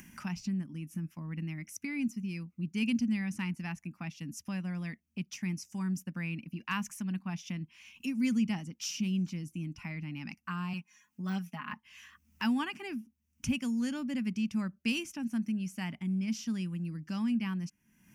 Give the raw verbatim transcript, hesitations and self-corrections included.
question that leads them forward in their experience with you. We dig into neuroscience of asking questions. Spoiler alert, it transforms the brain. If you ask someone a question, it really does. It changes the entire dynamic. I love that. I want to kind of take a little bit of a detour based on something you said initially when you were going down this